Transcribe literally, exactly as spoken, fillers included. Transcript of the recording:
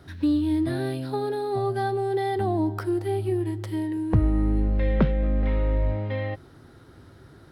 見えない炎が胸の奥で揺れてる。